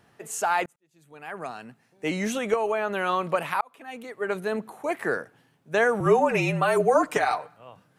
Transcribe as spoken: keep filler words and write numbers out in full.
side stitches when I run. They usually go away on their own, but how can I get rid of them quicker? They're ruining my workout.